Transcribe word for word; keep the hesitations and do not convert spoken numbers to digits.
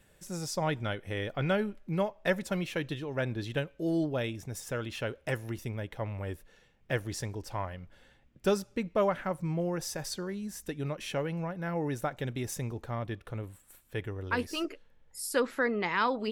This is a side note here. I know not every time you show digital renders, you don't always necessarily show everything they come with every single time. Does Big Boa have more accessories that you're not showing right now, or is that going to be a single carded kind of figure release? I think so. For now, we